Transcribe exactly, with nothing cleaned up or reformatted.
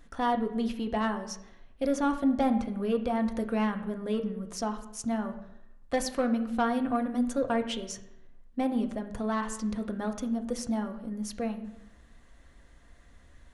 Clad with leafy boughs, it is often bent and weighed down to the ground when laden with soft snow, thus forming fine ornamental arches, many of them to last until the melting of the snow in the spring.